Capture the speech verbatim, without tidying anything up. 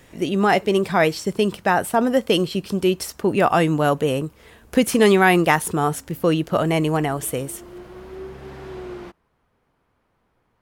that you might have been encouraged to think about some of the things you can do to support your own well-being, putting on your own gas mask before you put on anyone else's.